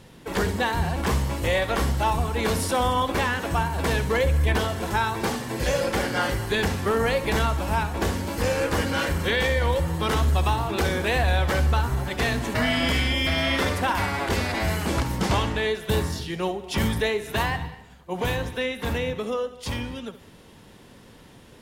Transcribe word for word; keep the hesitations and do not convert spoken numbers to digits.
Every night, ever thought he was some kind of fight? They're breaking up the house. Every night, they're breaking up the house. Every night, they open up a bottle and everybody gets really tired. Monday's this, you know, Tuesday's that. Wednesday's the neighborhood chew and the